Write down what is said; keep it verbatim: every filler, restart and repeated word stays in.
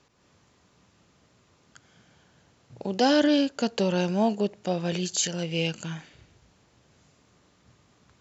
удары которые могут повалить человека